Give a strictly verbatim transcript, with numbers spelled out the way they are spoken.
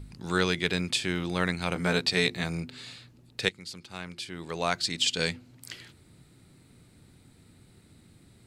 really get into learning how to meditate and taking some time to relax each day.